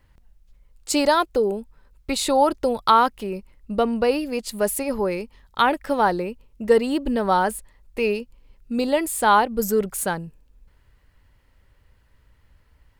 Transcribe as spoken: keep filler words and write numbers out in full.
ਚਿਰਾਂ ਤੋਂ ਪਿਸ਼ੌਰ ਤੋਂ ਆ ਕੇ ਬੰਬਈ ਵਿਚ ਵਸੇ ਹੋਏ ਅਣਖ ਵਾਲੇ, ਗਰੀਬ ਨਵਾਜ਼ ਤੇ ਮਿਲਣਸਾਰ ਬਜ਼ੁਰਗ ਸਨ.